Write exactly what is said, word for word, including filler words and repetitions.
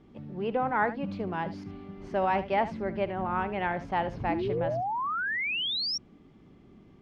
We don't argue too much, so I guess we're getting along and our satisfaction must